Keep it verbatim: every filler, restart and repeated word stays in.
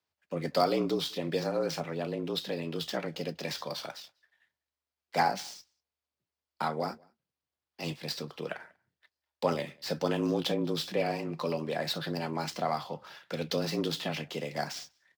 Porque toda la industria, empiezas a desarrollar la industria, y la industria requiere tres cosas: gas, agua e infraestructura. Ponle, se pone mucha industria en Colombia, eso genera más trabajo, pero toda esa industria requiere gas.